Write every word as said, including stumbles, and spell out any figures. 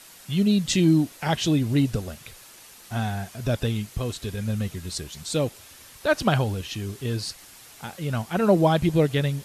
you need to actually read the link uh, that they posted and then make your decision. So that's my whole issue is, uh, you know, I don't know why people are getting